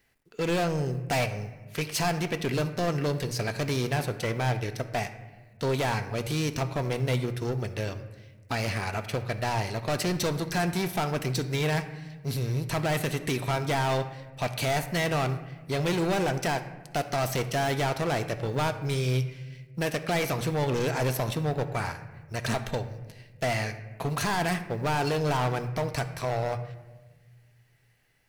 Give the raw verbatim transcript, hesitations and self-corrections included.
เรื่องแต่งฟิกชันที่เป็นจุดเริ่มต้นรวมถึงสารคดีน่าสนใจมากเดี๋ยวจะแปะตัวอย่างไว้ที่ท็อปคอมเมนต์ใน YouTube เหมือนเดิมไปหารับชมกันได้แล้วก็ชื่นชมทุกท่านที่ฟังมาถึงจุดนี้นะทำลายสถิติความยาวพอดแคสต์แน่นอนยังไม่รู้ว่าหลังจากตัดต่อเสร็จจะยาวเท่าไหร่แต่ผมว่ามีน่าจะใกล้สองชั่วโมงหรืออาจจะสองชั่วโมงกว่าๆนะครับผมแต่คุ้มค่านะผมว่าเรื่องราวมันต้องถักทอ